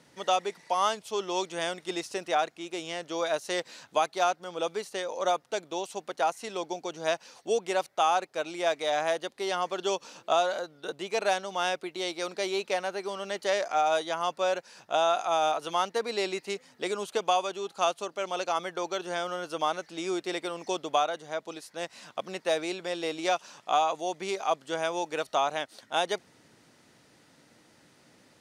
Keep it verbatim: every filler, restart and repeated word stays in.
मुताबिक पाँच सौ लोग जो हैं उनकी लिस्टें तैयार की गई हैं जो ऐसे वाक़यात में मुलविस थे और अब तक दो सौ पचासी लोगों को जो है वो गिरफ़्तार कर लिया गया है। जबकि यहाँ पर जो दीगर रहनुमा है पीटीआई के, उनका यही कहना था कि उन्होंने चाहे यहाँ पर ज़मानतें भी ले ली थी, लेकिन उसके बावजूद ख़ास तौर पर मलिक आमिर डोगर जो है उन्होंने ज़मानत ली हुई थी, लेकिन उनको दोबारा जो है पुलिस ने अपनी तहवील में ले लिया, वो भी अब जो है वो गिरफ़्तार हैं। जब